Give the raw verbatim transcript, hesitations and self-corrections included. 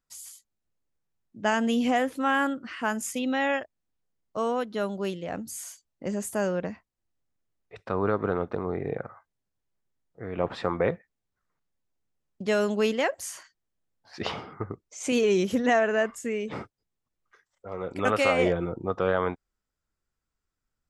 Danny Elfman, Hans Zimmer o John Williams. Esa está dura. Está dura, pero no tengo idea. Eh, la opción B. John Williams. Sí. Sí, la verdad sí. No, no, no Creo lo que sabía, no, no te voy a mentir.